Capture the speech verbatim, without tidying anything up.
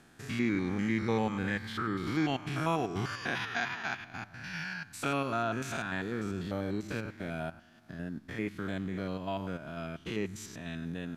You, you gonna true, no. So, uh, this time it was uh, we took, uh, and paid for them to go, all the, uh, kids, and then